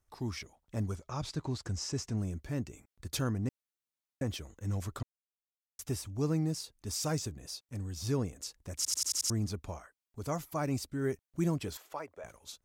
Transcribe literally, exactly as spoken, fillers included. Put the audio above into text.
crucial. And with obstacles consistently impending, determination essential in overcoming. It's this willingness, decisiveness, and resilience that sets Marines apart. With our fighting spirit, we don't just fight battles,